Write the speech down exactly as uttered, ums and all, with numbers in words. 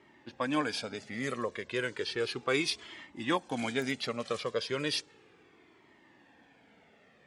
españoles a decidir lo que quieren que sea su país, y yo, como ya he dicho en otras ocasiones,